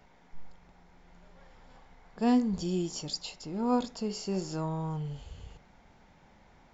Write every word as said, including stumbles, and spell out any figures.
кондитер четвертый сезон